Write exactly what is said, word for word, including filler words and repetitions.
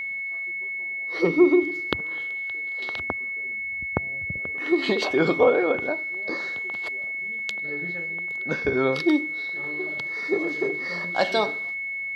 J'étais heureux, voilà. Tu l'as vu, Jérémy? Attends.